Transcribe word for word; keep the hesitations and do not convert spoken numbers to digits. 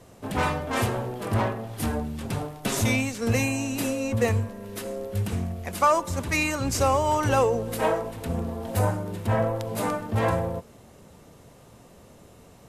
She's leaving, and folks are feeling so low.